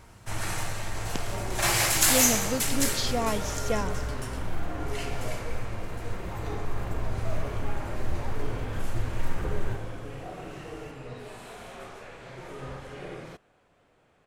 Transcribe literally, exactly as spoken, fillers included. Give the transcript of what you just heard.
Сеня, выключайся.